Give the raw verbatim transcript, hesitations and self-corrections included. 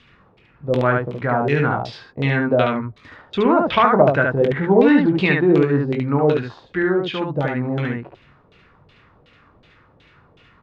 the life of God in us. And um, so we want to talk about that today, because one of the things we can't do is ignore the spiritual dynamic